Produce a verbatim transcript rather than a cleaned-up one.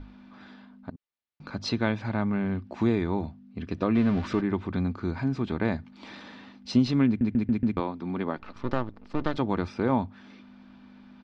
같이 갈 사람을 구해요. 이렇게 떨리는 목소리로 부르는 그 한 소절에 진심을 느끼며 눈물이 왈칵 쏟아, 쏟아져 버렸어요.